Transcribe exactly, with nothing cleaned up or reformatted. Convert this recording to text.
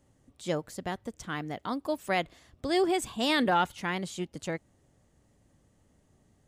jokes about the time that Uncle Fred blew his hand off trying to shoot the turkey.